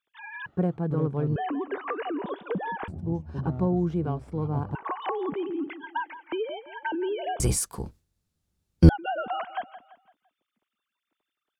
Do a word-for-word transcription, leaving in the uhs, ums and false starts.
Prepadol voľnú a používal slová zisku.